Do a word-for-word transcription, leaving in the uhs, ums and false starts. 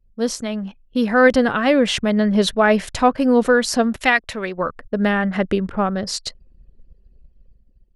Listening, he heard an Irishman and his wife talking over some factory work the man had been promised.